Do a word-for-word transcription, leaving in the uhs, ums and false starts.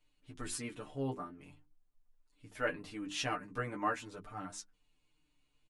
He perceived a hold on me. He threatened he would shout and bring the Martians upon us.